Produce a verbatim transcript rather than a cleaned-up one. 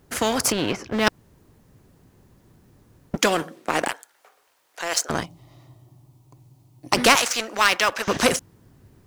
forties. Now, done by then, personally. I get if you, why don't people put